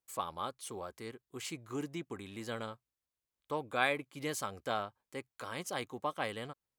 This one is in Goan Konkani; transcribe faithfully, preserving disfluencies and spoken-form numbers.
फामाद सुवातेर अशी गर्दी पडिल्ली जाणा, तो गायड कितें सांगता तें कांयच आयकुपाक आयलें ना.